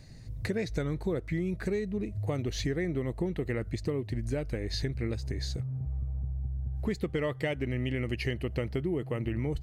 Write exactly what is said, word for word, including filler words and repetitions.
che restano ancora più increduli quando si rendono conto che la pistola utilizzata è sempre la stessa. Questo però accade nel millenovecentottantadue, quando il mostro